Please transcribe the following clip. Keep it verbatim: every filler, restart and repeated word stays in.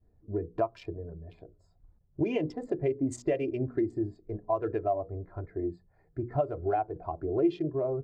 reduction in emissions. We anticipate these steady increases in other developing countries because of rapid population growth,